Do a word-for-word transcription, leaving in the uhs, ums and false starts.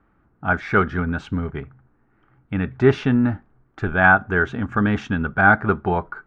I've showed you in this movie. In addition to that, there's information in the back of the book